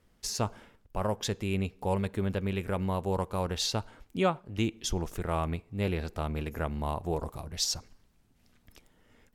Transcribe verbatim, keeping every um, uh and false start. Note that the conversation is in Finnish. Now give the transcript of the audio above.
paroksetiini kolmekymmentä milligrammaa vuorokaudessa ja disulfiraami neljäsataa milligrammaa vuorokaudessa.